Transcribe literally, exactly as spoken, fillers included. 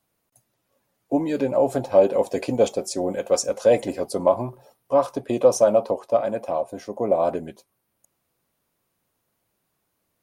Um ihr den Aufenthalt auf der Kinderstation etwas erträglicher zu machen, brachte Peter seiner Tochter eine Tafel Schokolade mit.